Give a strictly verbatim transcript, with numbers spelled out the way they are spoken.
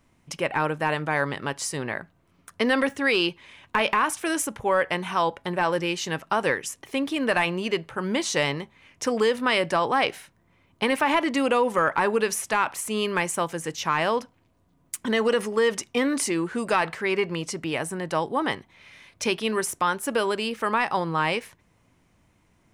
to get out of that environment much sooner. And number three, I asked for the support and help and validation of others, thinking that I needed permission to live my adult life. And if I had to do it over, I would have stopped seeing myself as a child, and I would have lived into who God created me to be as an adult woman, taking responsibility for my own life